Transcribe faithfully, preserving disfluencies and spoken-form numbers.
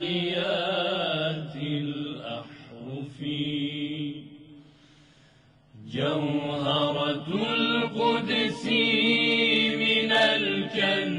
الأحرف جوهرة القدس من الكنز